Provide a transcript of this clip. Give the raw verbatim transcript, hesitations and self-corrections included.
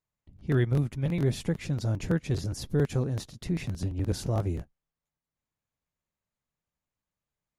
He removed many restrictions on churches and spiritual institutions in Yugoslavia.